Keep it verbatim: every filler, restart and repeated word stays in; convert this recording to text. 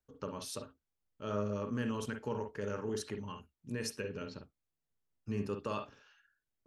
ottamassa öö, menoa sinne korokkeelle ruiskimaan nesteitänsä. Niin tota,